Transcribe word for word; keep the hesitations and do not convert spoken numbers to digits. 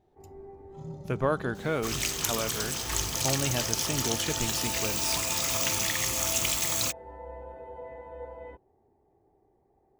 The Barker code, however, only has a single shipping sequence.